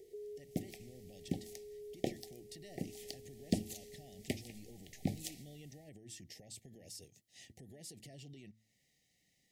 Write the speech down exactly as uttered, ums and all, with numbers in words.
that fit your budget. Get your quote today at Progressive dot com to join the over twenty-eight million drivers who trust Progressive. Progressive Casualty and